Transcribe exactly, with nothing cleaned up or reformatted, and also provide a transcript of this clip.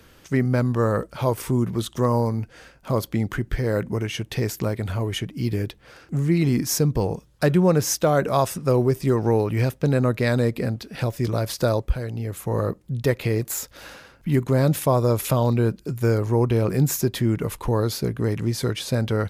remember how food was grown, how it's being prepared, what it should taste like, and how we should eat it. Really simple. I do want to start off, though, with your role. You have been an organic and healthy lifestyle pioneer for decades. Your grandfather founded the Rodale Institute, of course, a great research center